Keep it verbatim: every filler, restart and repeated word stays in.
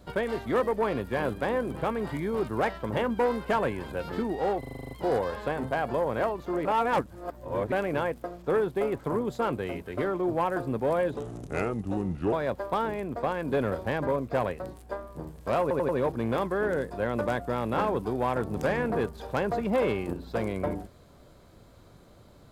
Famous Yerba Buena Jazz Band coming to you direct from Hambone Kelly's at two oh four San Pablo and El Cerrito. Out or any night, Thursday through Sunday, to hear Lou Waters and the boys and to enjoy a fine, fine dinner at Hambone Kelly's. Well, the, the opening number there in the background now with Lou Waters and the band, it's Clancy Hayes singing